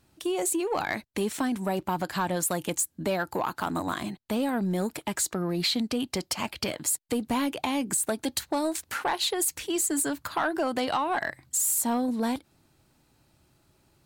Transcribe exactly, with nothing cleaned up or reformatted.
as you are. They find ripe avocados like it's their guac on the line. They are milk expiration date detectives. They bag eggs like the twelve precious pieces of cargo they are. So let